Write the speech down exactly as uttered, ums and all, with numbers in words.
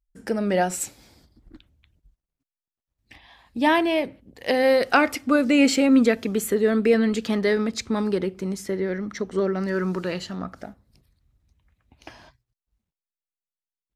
Sıkkınım biraz. Yani e, artık bu evde yaşayamayacak gibi hissediyorum. Bir an önce kendi evime çıkmam gerektiğini hissediyorum. Çok zorlanıyorum burada yaşamakta.